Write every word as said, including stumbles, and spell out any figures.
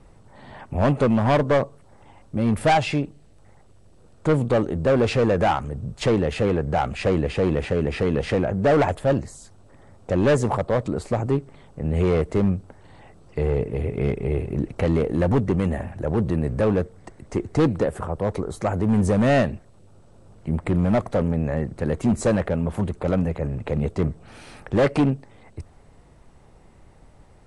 ما هو انت النهارده ما ينفعش تفضل الدوله شايله دعم، شايله شايله الدعم، شايله شايله شايله شايله شايله الدوله هتفلس. كان لازم خطوات الاصلاح دي ان هي يتم كان لابد منها، لابد ان الدوله تبدا في خطوات الاصلاح دي من زمان، يمكن من اكتر من ثلاثين سنه كان المفروض الكلام ده كان كان يتم. لكن